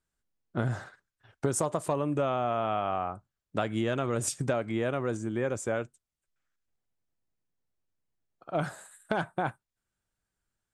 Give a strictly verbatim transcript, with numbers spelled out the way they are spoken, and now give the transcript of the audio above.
É. O pessoal tá falando da, da Guiana, Brasi- da Guiana brasileira, certo?